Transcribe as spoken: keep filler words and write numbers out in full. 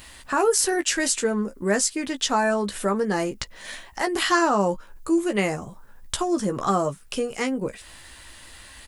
How Sir Tristram rescued a child from a knight, and how Gouvernail told him of King Anguish.